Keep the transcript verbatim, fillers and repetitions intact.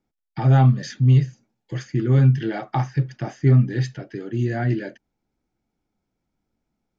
Adam Smith osciló entre la aceptación de esta teoría y la